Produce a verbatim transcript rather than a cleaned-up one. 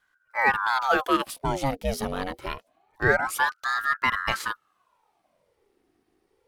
لال exposure کی ضمانت ہے۔